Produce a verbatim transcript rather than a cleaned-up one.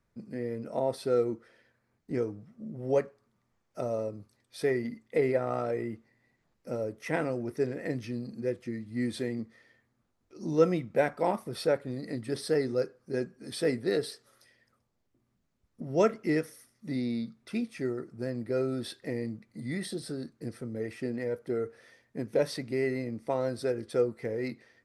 and also, you know, what, um, say, A I uh, channel within an engine that you're using. Let me back off a second and just say, let that say this. What if the teacher then goes and uses the information after investigating and finds that it's okay,